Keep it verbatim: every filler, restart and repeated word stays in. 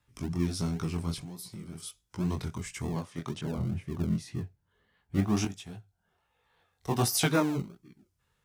Próbuję zaangażować mocniej we wspólnotę Kościoła, w jego działalność, w jego misję, w jego życie. To dostrzegam